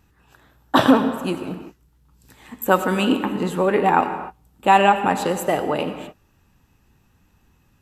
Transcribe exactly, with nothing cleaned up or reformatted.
Excuse me. So for me, I just wrote it out, got it off my chest that way.